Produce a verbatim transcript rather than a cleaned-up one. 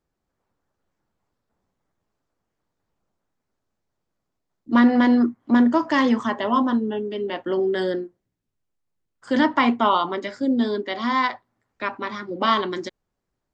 มันมันมันก็ไกลอยู่ค่ะแต่ว่ามันมันเป็นแบบลงเนินคือถ้าไปต่อมันจะขึ้นเนินแต่ถ้ากลับมาทางหมู่บ้านแล้วมันจะ